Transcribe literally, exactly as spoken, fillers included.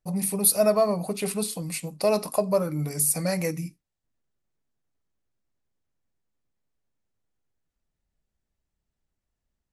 خد من الفلوس، انا بقى ما باخدش فلوس فمش مضطر اتقبل ال- السماجة دي.